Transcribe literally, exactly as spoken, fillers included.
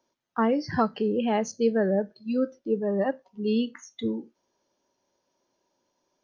Ice hockey has developed youth-developed leagues too.